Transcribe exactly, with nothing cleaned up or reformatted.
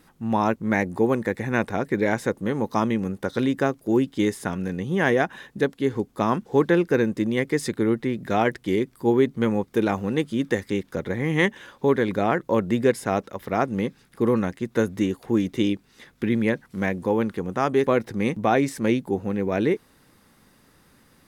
Mark McGowan का कहना था कि रियासत में मुकामी मुंतकली का कोई केस सामने नहीं आया, जबकि हुक्काम होटल करंतिनिया के सिक्योरिटी गार्ड के कोविड में मुब्तला होने की तहकीक कर रहे हैं। होटल गार्ड और दीगर सात अफराद में कोरोना की तस्दीक हुई थी। प्रीमियर मैकगोवन के मुताबिक पर्थ में बाईस मई को होने वाले